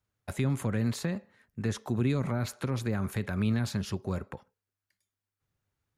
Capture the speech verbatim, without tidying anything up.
La investigación forense descubrió rastros de anfetaminas en su cuerpo.